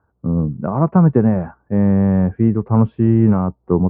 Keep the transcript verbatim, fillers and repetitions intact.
うん。改めてね、えー、フィード楽しいなと思っ